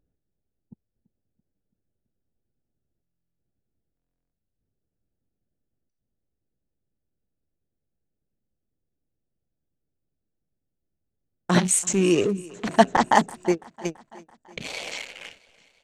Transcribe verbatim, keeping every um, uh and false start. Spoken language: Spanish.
Ay, sí. Sí, sí.